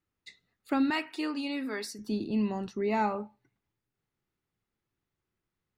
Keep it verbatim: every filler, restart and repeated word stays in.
From McGill University in Montreal.